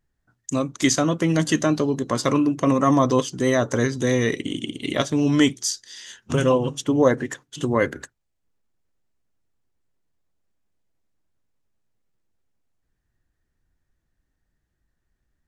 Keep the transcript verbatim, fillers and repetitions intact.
No, quizá no te enganche tanto porque pasaron de un panorama dos D a tres D y, y hacen un mix, pero estuvo épica, estuvo épica.